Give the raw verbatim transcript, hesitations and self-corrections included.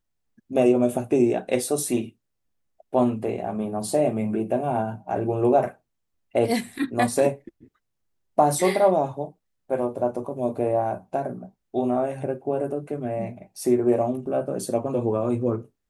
medio me fastidia. Eso sí, ponte, a mí, no sé, me invitan a, a algún lugar X, no sé, paso trabajo, pero trato como que de adaptarme. Una vez recuerdo que me sirvieron un plato, eso era cuando jugaba béisbol.